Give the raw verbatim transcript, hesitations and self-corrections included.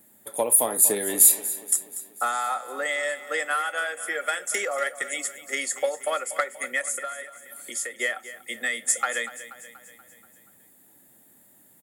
qualifying series? Uh, Leonardo Fioravanti, I reckon he's he's qualified. I spoke to him yesterday. He said, yeah, he needs eighteen.